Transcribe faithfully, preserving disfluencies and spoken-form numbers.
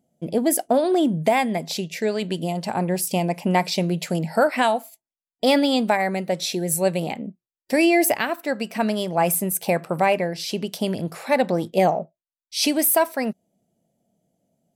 It was only then that she truly began to understand the connection between her health and the environment that she was living in. Three years after becoming a licensed care provider, she became incredibly ill. She was suffering